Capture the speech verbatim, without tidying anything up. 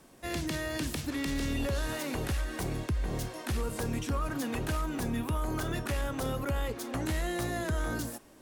Не стреляй глазами черными, томными волнами прямо в рай. Не